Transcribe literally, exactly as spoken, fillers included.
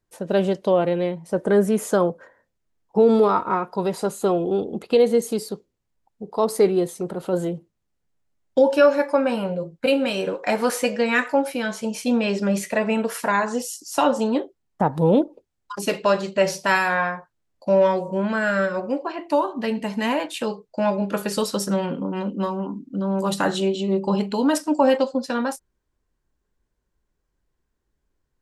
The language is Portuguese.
essa trajetória, né? Essa transição rumo à, à conversação. Um, um pequeno exercício, qual seria assim para fazer? O que eu recomendo, primeiro, é você ganhar confiança em si mesma escrevendo frases sozinha. Tá bom? Você pode testar com alguma, algum corretor da internet ou com algum professor, se você não, não, não, não gostar de, de corretor, mas com corretor funciona bastante.